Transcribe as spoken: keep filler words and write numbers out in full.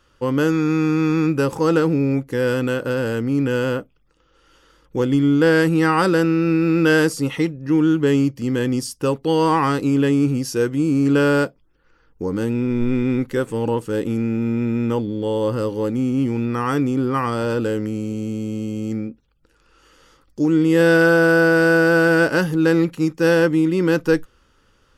ومن دخله كان آمنا ولله على الناس حج البيت من استطاع إليه سبيلا ومن كفر فإن الله غني عن العالمين قل يا أهل الكتاب لم تكفرون